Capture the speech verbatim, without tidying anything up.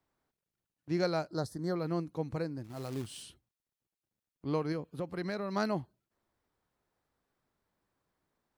Diga, la, las tinieblas no comprenden a la luz. Gloria a Dios. Eso primero, hermano.